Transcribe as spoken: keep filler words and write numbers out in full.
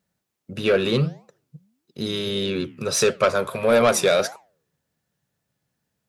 violín y no sé, pasan como demasiadas